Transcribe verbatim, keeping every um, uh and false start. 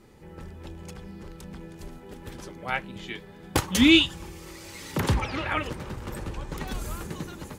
Some wacky shit. Yeet!